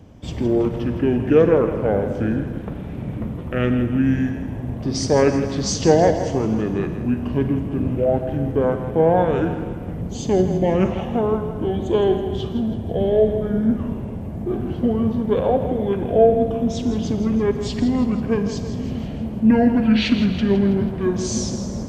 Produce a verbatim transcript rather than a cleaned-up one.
store to go get our coffee, and we decided to stop for a minute. We could have been walking back by. So my heart goes out to all the employees of Apple and all the customers that were in that store, because nobody should be dealing with this